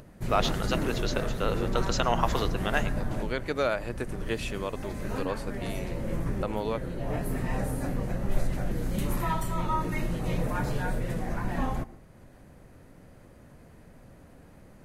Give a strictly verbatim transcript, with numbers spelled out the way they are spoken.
عشان ذاكرت في ثالثه ثانوي وحافظت المناهج. وغير كده حته الغش برضه في الدراسه دي ده موضوع